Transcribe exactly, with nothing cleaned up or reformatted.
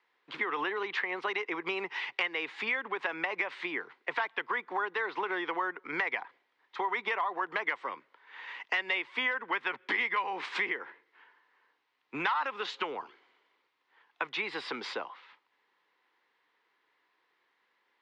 If you were to literally translate it, it would mean, and they feared with a mega fear. In fact, the Greek word there is literally the word mega. It's where we get our word mega from. And they feared with a big old fear. Not of the storm, of Jesus himself.